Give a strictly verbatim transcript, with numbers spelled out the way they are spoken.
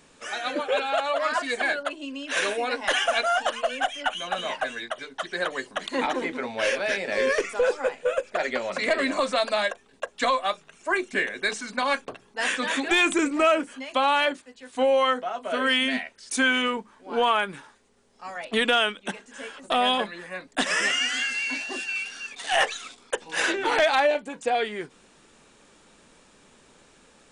I, I, want, I don't want to see your head. Absolutely, he needs I don't to see want the head. He needs to no, no, no, yeah. Henry. Keep the head away from me. I'll keep it away. Well, you know, it's all right. It's got to go on. See, Henry knows I'm not Joe. I'm freaked here. This is not. That's not good. This is not. Five, four, Bubba's three, next. two, one. one. All right. You're done. You get to take this. Oh. Henry, your hand. I, I have to tell you.